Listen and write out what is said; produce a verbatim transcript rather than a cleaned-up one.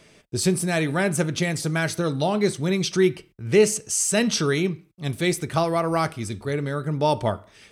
The Cincinnati Reds have a chance to match their longest winning streak this century and face the Colorado Rockies at Great American Ballpark.